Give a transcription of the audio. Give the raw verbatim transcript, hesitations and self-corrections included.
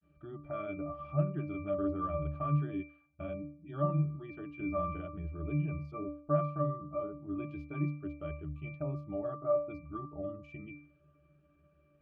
group had hundreds of members around the country, and your own research is on Japanese religion. So perhaps from a religious studies perspective, can you tell us more about this group, Om Shinri?